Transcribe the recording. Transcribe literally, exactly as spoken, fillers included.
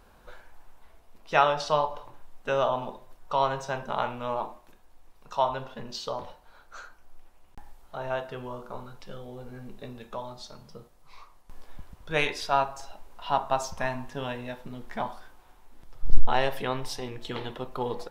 Chiaro shop della Garden Centre and the Garden Print shop. I had to work on the till in, in the Garden Centre. Breaks at half past ten to a half an o'clock. I have fiancé in Cuniper Court.